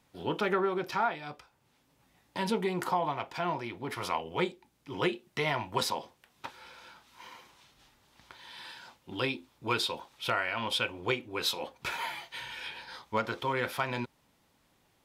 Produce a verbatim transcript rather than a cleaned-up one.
looked like a real good tie-up, ends up getting called on a penalty, which was a late, late damn whistle. Late whistle. Sorry, I almost said wait whistle. What the Toria finding